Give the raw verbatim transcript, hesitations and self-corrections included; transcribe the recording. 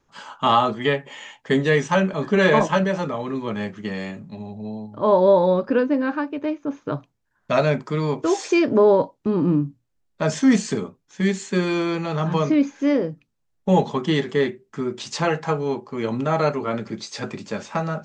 아, 그게 굉장히 삶, 어, 그래, 어, 삶에서 나오는 거네, 그게. 어, 어, 어, 어, 그런 생각 하기도 했었어. 나는, 그리고, 또 혹시 뭐, 음, 음. 난 스위스. 스위스는 아, 한번, 스위스? 어, 거기 이렇게 그 기차를 타고 그 옆 나라로 가는 그 기차들 있잖아. 산,